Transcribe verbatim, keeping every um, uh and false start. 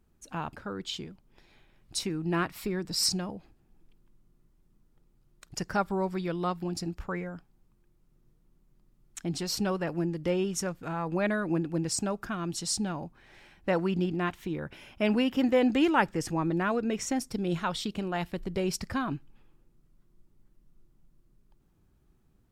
uh, encourage you to not fear the snow, to cover over your loved ones in prayer. And just know that when the days of uh, winter, when, when the snow comes, just know that we need not fear. And we can then be like this woman. Now it makes sense to me how she can laugh at the days to come.